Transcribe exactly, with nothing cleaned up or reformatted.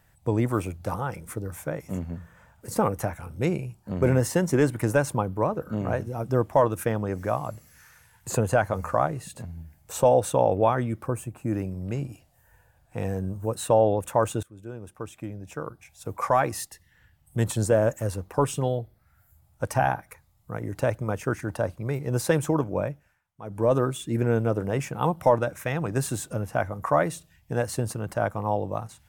believers are dying for their faith. Mm-hmm. It's not an attack on me, mm-hmm. but in a sense it is, because that's my brother, mm-hmm. right? They're a part of the family of God. It's an attack on Christ. Mm-hmm. Saul, Saul, why are you persecuting me? And what Saul of Tarsus was doing was persecuting the church. So Christ mentions that as a personal attack, right? You're attacking my church, you're attacking me. In the same sort of way, my brothers, even in another nation, I'm a part of that family. This is an attack on Christ, in that sense, an attack on all of us.